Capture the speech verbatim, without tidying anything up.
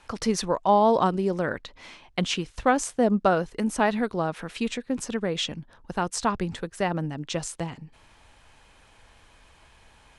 faculties were all on the alert, and she thrust them both inside her glove for future consideration without stopping to examine them just then.